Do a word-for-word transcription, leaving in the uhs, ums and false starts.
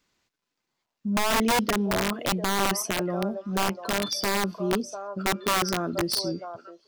Mon lit de mort est dans le salon, mon corps sans vie reposant dessus.